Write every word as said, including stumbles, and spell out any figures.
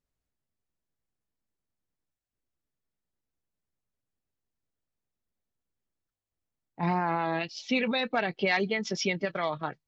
Ah, sirve para que alguien se siente a trabajar.